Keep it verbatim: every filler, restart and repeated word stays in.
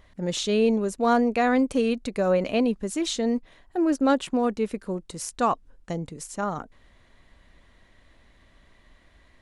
The machine was one guaranteed to go in any position and was much more difficult to stop than to start.